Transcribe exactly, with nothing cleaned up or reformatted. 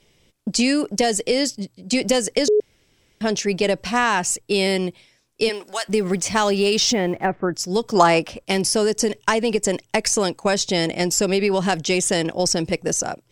do does is do, does Israel country get a pass in in what the retaliation efforts look like? And so that's an I think it's an excellent question. And so maybe we'll have Jason Olson pick this up.